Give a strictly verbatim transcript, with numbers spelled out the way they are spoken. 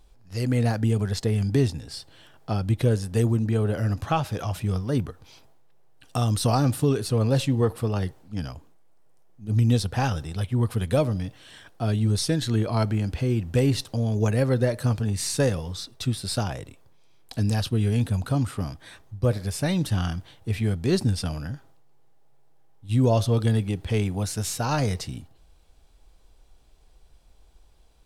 they may not be able to stay in business uh, because they wouldn't be able to earn a profit off your labor. Um, so I'm fully, so unless you work for like, you know, the municipality, like you work for the government, uh, you essentially are being paid based on whatever that company sells to society. And that's where your income comes from. But at the same time, if you're a business owner, you also are going to get paid what society